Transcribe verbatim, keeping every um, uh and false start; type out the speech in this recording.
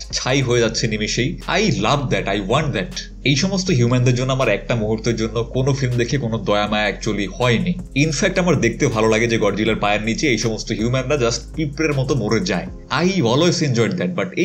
ছাই হয়ে যাচ্ছে নিমেষেই। I love that, I want that. এই সমস্ত হিউম্যানদের জন্য আমার একটা মুহূর্তের জন্য কোনো ফিল্ম দেখে কোনো দয়া মায়া অ্যাকচুয়ালি হয়নি। ইনফ্যাক্ট আমার দেখতে ভালো লাগে যে গডজিলার পায়ের নিচে এই সমস্ত হিউম্যানরা জাস্ট পিঁপড়ের মতো মরে যায়। I always enjoyed that. But